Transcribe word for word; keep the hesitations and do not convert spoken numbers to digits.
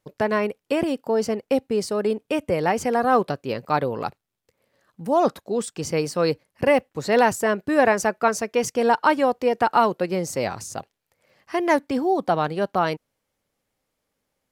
mutta näin erikoisen episodin eteläisellä Rautatien kadulla. Wolt-kuski seisoi reppuselässään pyöränsä kanssa keskellä ajotietä autojen seassa. Hän näytti huutavan jotain